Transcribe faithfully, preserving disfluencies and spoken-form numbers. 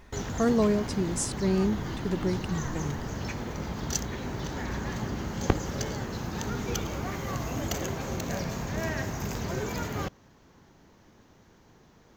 Her loyalty was strained to the breaking point.